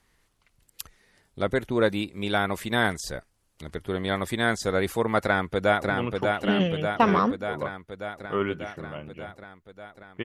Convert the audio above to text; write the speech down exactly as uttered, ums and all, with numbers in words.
L'apertura di Milano Finanza. L'apertura di Milano Finanza, la riforma Trump da Trump da Trump da Trump da Trump da Trump da Trump da Trump da Trump da